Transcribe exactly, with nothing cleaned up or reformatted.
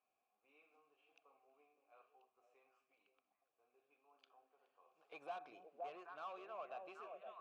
waves on the ship are moving about the same speed, then there will be no encounter at all. Exactly. There is now, you know, that this is